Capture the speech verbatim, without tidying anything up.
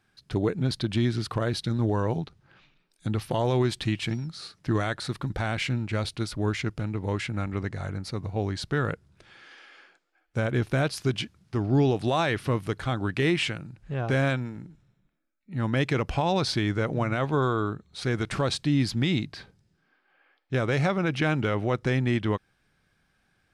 to witness to Jesus Christ in the world, and to follow his teachings through acts of compassion, justice, worship, and devotion under the guidance of the Holy Spirit. That if that's the the rule of life of the congregation, yeah. then, you know, make it a policy that whenever, say, the trustees meet, yeah, they have an agenda of what they need to